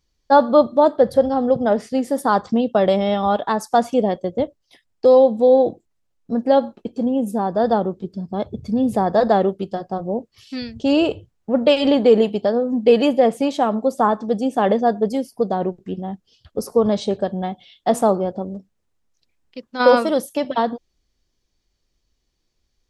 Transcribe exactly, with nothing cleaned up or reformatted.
तब बहुत बचपन का, हम लोग नर्सरी से साथ में ही पढ़े हैं और आसपास ही रहते थे। तो वो मतलब इतनी ज्यादा दारू पीता था, इतनी ज्यादा दारू पीता था वो, हम्म। कि वो डेली डेली पीता था। डेली जैसे ही शाम को सात बजे, साढ़े सात बजे उसको दारू पीना है, उसको नशे करना है, ऐसा हो गया था वो। कितना। तो फिर उसके बाद